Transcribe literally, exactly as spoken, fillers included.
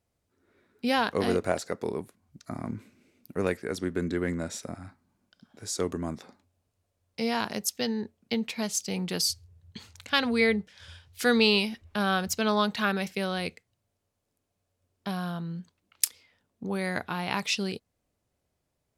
Yeah. over I, the past couple of, um, or like as we've been doing this, uh, this sober month. Yeah, it's been interesting, just kind of weird for me. Um, it's been a long time, I feel like, um, where I actually